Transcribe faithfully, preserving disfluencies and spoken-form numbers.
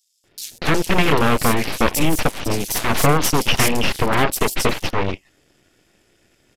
Company logos for Interfleet have also changed throughout its history.